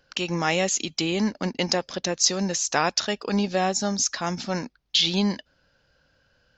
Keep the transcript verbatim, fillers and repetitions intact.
gegen Meyers Ideen und Interpretation des Star-Trek-Universums kam von Gene